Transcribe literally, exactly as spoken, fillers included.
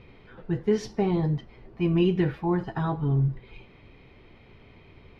With this band, they made their fourth album,